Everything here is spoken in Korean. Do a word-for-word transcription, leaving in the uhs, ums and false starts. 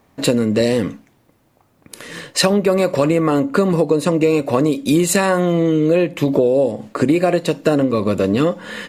쳤는데 성경의 권위만큼 혹은 성경의 권위 이상을 두고 그리 가르쳤다는 거거든요.